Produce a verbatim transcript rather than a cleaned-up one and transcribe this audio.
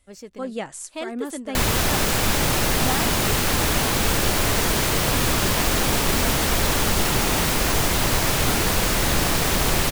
ആവശ്യത്തിന്. Oh yes, health centre